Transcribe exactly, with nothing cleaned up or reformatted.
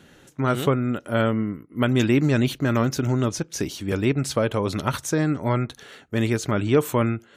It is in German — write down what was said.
Mal mhm. von, ähm, man, wir leben ja nicht mehr neunzehnhundertsiebzig, wir leben zweitausendachtzehn und wenn ich jetzt mal hier von